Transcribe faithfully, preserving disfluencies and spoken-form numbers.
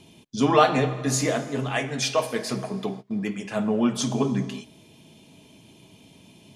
So lange, bis sie an ihren eigenen Stoffwechselprodukten, dem Ethanol, zugrunde gehen.